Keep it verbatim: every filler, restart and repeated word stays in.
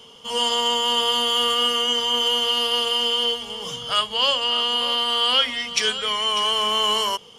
هوایی که